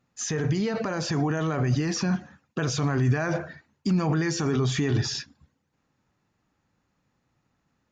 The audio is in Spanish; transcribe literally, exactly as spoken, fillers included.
servía para asegurar la belleza, personalidad y nobleza de los fieles.